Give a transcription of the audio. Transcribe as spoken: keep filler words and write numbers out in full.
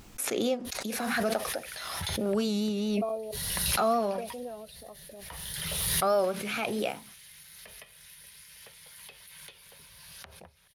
بس ايه يفهم حاجات اكتر و اه اه يعتمد على نفسه اكتر. اه دي حقيقة.